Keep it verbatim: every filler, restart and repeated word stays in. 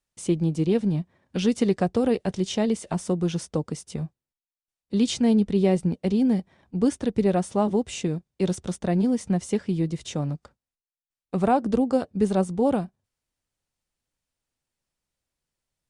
соседней деревни, жители которой отличались особой жестокостью. Личная неприязнь Рины быстро переросла в общую и распространилась на всех ее девчонок. Враг друга без разбора